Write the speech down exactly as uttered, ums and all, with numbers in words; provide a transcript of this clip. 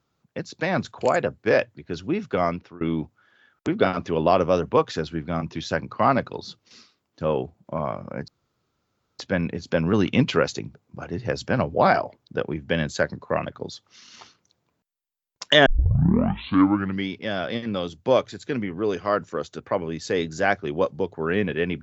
it spans quite a bit, because we've gone through we've gone through a lot of other books as we've gone through Second Chronicles. So uh, it's, it's been it's been really interesting, but it has been a while that we've been in Second Chronicles. And we're going to be uh, in those books. It's going to be really hard for us to probably say exactly what book we're in at any